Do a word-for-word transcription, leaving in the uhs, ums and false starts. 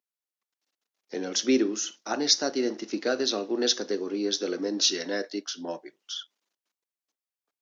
En els virus han estat identificades algunes categories d'elements genètics mòbils.